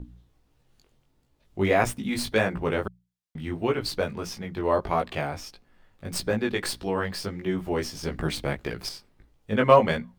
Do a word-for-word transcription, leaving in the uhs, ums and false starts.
We ask that you spend whatever you would have spent listening to our podcast and spend it exploring some new voices and perspectives. In a moment,